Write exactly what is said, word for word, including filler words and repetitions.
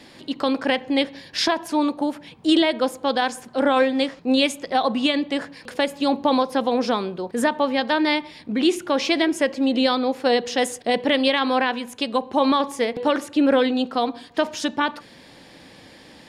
i konkretnych szacunków, ile gospodarstw rolnych jest objętych kwestią pomocową rządu. Zapowiadane blisko siedemset milionów przez premiera Morawieckiego pomocy polskim rolnikom to w przypadku